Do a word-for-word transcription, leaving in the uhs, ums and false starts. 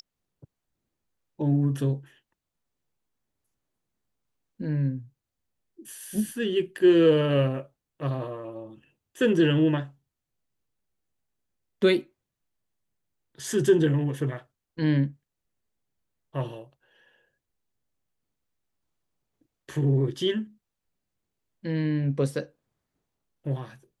欧洲，嗯嗯，是一个呃政治人物吗？对，是政治人物是吧？嗯，哦，普京，嗯，不是，哇，